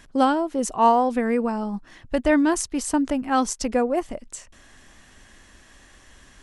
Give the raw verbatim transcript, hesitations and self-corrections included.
Love is all very well, but there must be something else to go with it.